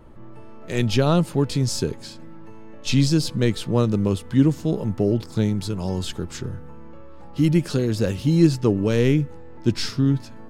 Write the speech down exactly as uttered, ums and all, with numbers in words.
In John fourteen six, Jesus makes one of the most beautiful and bold claims in all of Scripture. He declares that he is the way, the truth,